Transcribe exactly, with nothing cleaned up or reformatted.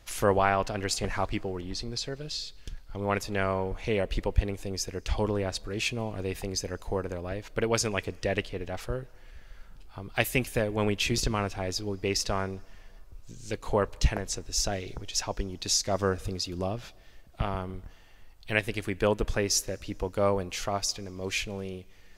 for a while to understand how people were using the service. Um, we wanted to know, hey, are people pinning things that are totally aspirational? Are they things that are core to their life? But it wasn't like a dedicated effort. Um, I think that when we choose to monetize, it will be based on the core tenets of the site, which is helping you discover things you love. Um, and I think if we build a place that people go and trust and emotionally